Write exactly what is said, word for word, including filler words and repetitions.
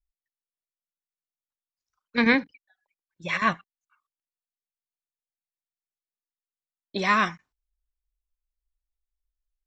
Mhm. Ja, ja.